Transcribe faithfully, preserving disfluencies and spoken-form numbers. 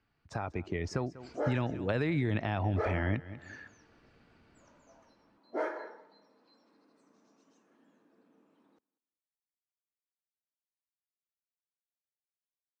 topic here. So, you know, whether you're an at-home parent